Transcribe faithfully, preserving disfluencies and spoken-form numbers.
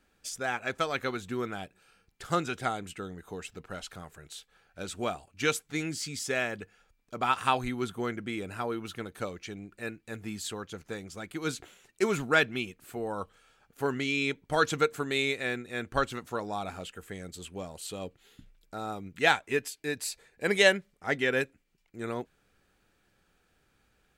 It's that. I felt like I was doing that tons of times during the course of the press conference as well. Just things he said about how he was going to be and how he was going to coach and and and these sorts of things. Like it was it was red meat for for me, parts of it for me and and parts of it for a lot of Husker fans as well. So um, yeah, it's it's and again, I get it, you know.